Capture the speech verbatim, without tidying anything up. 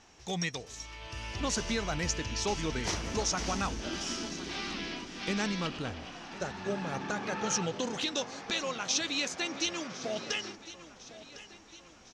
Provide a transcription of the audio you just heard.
Come dos. No se pierdan este episodio de Los Aquanautas. En Animal Planet, Tacoma ataca con su motor rugiendo, pero la Chevy Stang tiene un potente